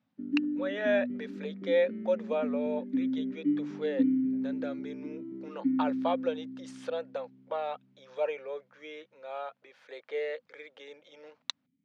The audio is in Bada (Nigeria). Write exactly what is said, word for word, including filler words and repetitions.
Moyen befleke Côte d'Ivoire lo rike tofue dandamenu kuno alpha blani tisran dankpa Ivoire lo gwe nga befleke rigen inu.